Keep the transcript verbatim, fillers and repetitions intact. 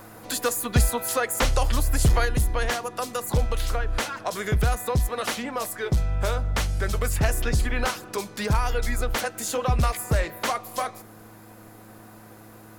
Dass du dich so zeigst, sind auch lustig, weil ich's bei Herbert andersrum beschreib. Aber wie wär's sonst mit einer Skimaske, hä? Denn du bist hässlich wie die Nacht und die Haare, die sind fettig oder nass, ey. Fuck, fuck.